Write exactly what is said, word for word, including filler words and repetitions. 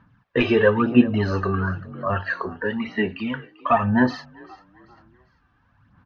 agraw-agi d-iẓeḍmen ɣer tkebbanit-agi qqaren-as